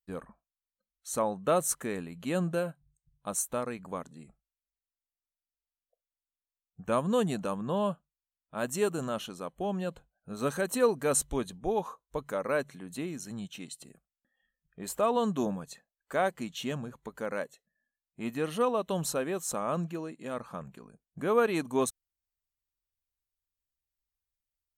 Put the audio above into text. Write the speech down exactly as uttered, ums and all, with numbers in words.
Солдатская легенда о Старой Гвардии. Давно-недавно, а деды наши запомнят, захотел Господь Бог покарать людей за нечестие. И стал он думать, как и чем их покарать. И держал о том совет соангелы и архангелы. Говорит Господь: